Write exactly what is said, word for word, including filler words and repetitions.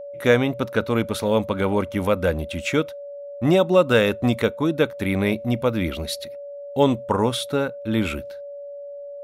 камень, под который, по словам поговорки, вода не течет, не обладает никакой доктриной неподвижности. Он просто лежит.